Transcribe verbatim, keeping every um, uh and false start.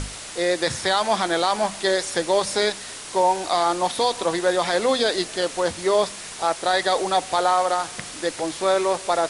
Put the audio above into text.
eh, deseamos, anhelamos que se goce con uh, nosotros. Vive Dios, aleluya, y que pues Dios uh, traiga una palabra de consuelo para